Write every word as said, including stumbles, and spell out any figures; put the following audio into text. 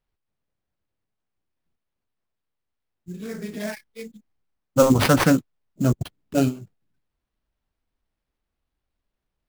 ده مسلسل ده مسلسل